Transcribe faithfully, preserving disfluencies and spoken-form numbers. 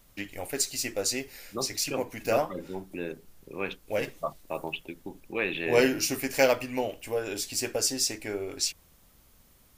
Et en fait, ce qui s'est passé, Non, c'est c'est que six sûr. mois plus Tu vois, tard, par exemple, euh, ouais, je- ouais, ah, pardon, je te coupe. Ouais, j'ai, ouais, je fais très rapidement. Tu vois, ce qui s'est passé, c'est que